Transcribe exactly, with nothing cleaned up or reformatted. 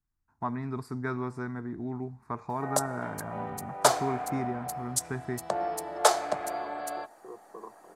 وعاملين دراسة جدوى زي ما بيقولوا، فالحوار ده يعني محتاج شغل كتير يعني، ولا انت شايف ايه؟